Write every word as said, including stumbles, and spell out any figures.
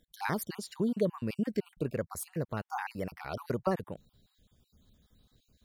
கிளாஸ்ல சூயிங் கம்ம மென்னு தின்னுட்டு இருக்கிற பசங்களை பார்த்தா எனக்கு அருவருப்பா இருக்கும்.